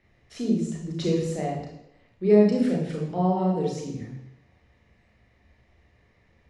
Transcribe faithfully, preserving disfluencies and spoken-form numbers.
"Feast," the chief said. "We are different from all others here."